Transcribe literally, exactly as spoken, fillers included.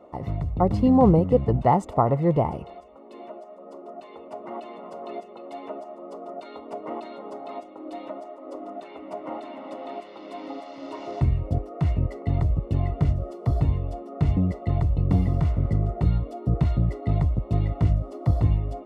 Our team will make it the best part of your day.